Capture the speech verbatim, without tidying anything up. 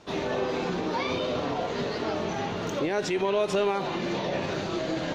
你要骑摩托车吗？